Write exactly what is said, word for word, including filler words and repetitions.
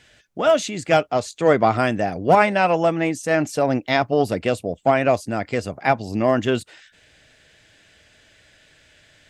Well, she's got a story behind that. Why not a lemonade stand selling apples? I guess we'll find out. It's not a case of apples and oranges.